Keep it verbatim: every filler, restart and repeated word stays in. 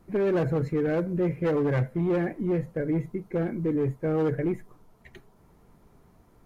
De la Sociedad de Geografía y Estadística del Estado de Jalisco.